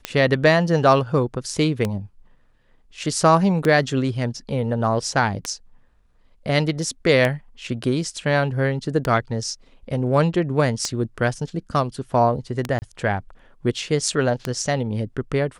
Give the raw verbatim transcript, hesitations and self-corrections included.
She had abandoned all hope of saving him. She saw him gradually hemmed in on all sides, and in despair she gazed round her into the darkness and wondered whence he would presently come to fall into the death trap which his relentless enemy had prepared for